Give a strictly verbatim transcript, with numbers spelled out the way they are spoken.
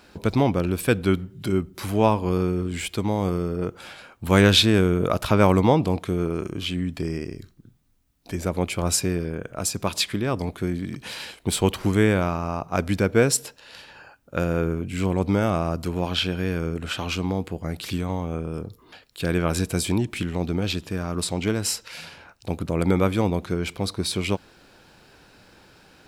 Complètement, bah, le fait de, de pouvoir euh, justement euh, voyager euh, à travers le monde, donc euh, j'ai eu des des aventures assez assez particulières. Donc euh, je me suis retrouvé à, à Budapest euh, du jour au lendemain à devoir gérer euh, le chargement pour un client euh, qui allait vers les États-Unis, puis le lendemain j'étais à Los Angeles, donc dans le même avion. Donc euh, je pense que ce genre